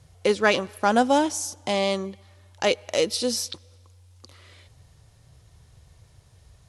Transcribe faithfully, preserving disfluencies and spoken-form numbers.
is right in front of us, and I it's just